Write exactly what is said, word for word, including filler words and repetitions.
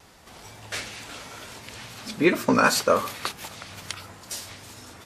It's a beautiful nest though.